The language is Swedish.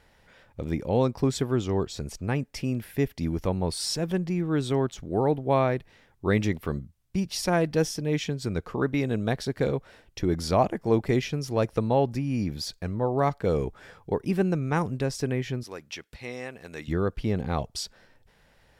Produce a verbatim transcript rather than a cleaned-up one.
of the all-inclusive resort since nineteen fifty, with almost seventy resorts worldwide, ranging from beachside destinations in the Caribbean and Mexico to exotic locations like the Maldives and Morocco, or even the mountain destinations like Japan and the European Alps.